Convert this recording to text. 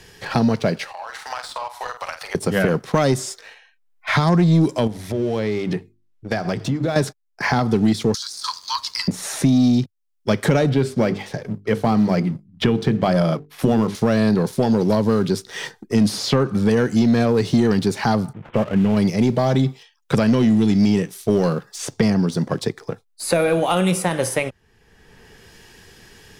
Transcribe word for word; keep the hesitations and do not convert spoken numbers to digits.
how much I charge for my software, but I think it's a yeah. fair price. How do you avoid that? Like, do you guys have the resources to look and see, like, could I just, like, if I'm like jilted by a former friend or former lover, just insert their email here and just have start annoying anybody? Because I know you really mean it for spammers in particular. So it will only send a single